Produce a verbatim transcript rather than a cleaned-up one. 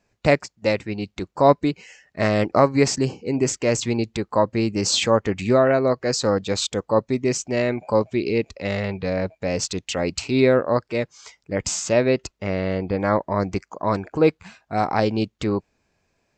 text that we need to copy, and obviously in this case we need to copy this shorted U R L. Okay, so just to copy this name, copy it and uh, paste it right here. Okay, let's save it, and now on the on click uh, I need to